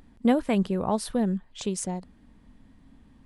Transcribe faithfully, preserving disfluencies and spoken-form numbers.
"No thank you, I'll swim," she said.